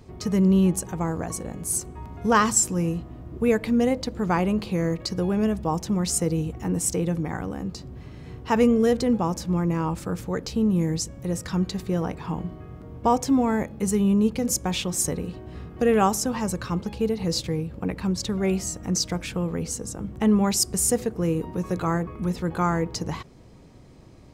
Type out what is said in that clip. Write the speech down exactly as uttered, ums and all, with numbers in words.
to the needs of our residents. Lastly, we are committed to providing care to the women of Baltimore City and the state of Maryland. Having lived in Baltimore now for fourteen years, it has come to feel like home. Baltimore is a unique and special city, but it also has a complicated history when it comes to race and structural racism, and more specifically with regard, with regard to the